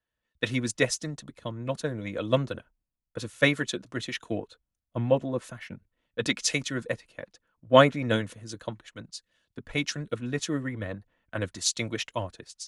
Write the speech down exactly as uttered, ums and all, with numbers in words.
that he was destined to become not only a Londoner, but a favourite at the British court, a model of fashion, a dictator of etiquette, widely known for his accomplishments, the patron of literary men and of distinguished artists.